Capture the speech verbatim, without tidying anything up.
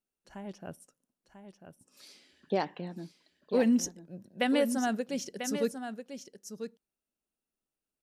teilt hast. Teilt hast. Ja, gerne. Ja, und gerne. wenn wir Und jetzt nochmal wirklich, zurück, jetzt noch mal wirklich zurück